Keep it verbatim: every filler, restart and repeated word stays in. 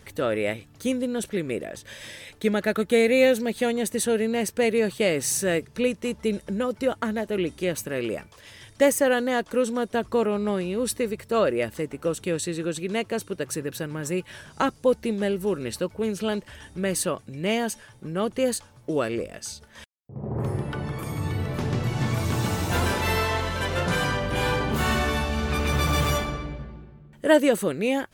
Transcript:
Βικτόρια, κίνδυνος πλημμύρας. Κύμα κακοκαιρίας με χιόνια στις ορεινές περιοχές πλήττει την νότιο-ανατολική Αυστραλία. Τέσσερα νέα κρούσματα κορονοϊού στη Βικτόρια. Θετικός και ο σύζυγος γυναίκας που ταξίδεψαν μαζί από τη Μελβούρνη στο Queensland μέσω Νέας Νότιας Ουαλίας. Ραδιοφωνία